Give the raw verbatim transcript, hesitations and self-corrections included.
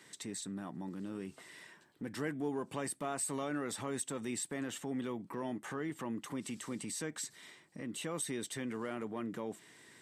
Test in Mount Maunganui. Madrid will replace Barcelona as host of the Spanish Formula Grand Prix from twenty twenty-six, and Chelsea has turned around a one-goal